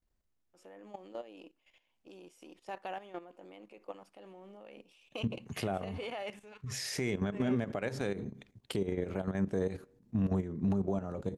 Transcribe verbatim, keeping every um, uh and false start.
en el mundo y, y sí, sacar a mi mamá también que conozca el mundo y Claro. sería eso. Sí, me, me- me Sí. parece que realmente es muy, muy bueno lo que